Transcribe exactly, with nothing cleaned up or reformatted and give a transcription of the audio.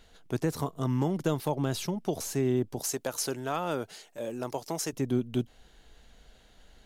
peut-être un, un manque d'information pour ces, pour ces personnes-là. Euh, l'important, c'était de... de